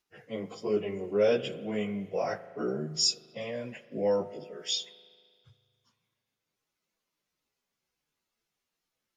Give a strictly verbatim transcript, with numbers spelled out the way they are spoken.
including red-winged blackbirds and warblers.